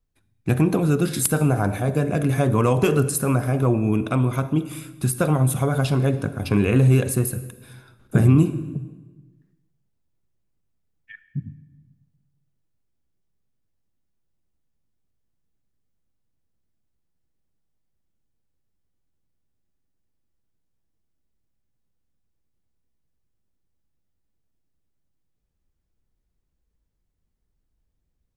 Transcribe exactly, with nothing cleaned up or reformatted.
لكن انت ما تقدرش تستغنى عن حاجه لاجل حاجه، ولو تقدر تستغنى عن حاجه والامر حتمي تستغنى عن صحابك عشان عيلتك، عشان العيله هي اساسك. فاهمني؟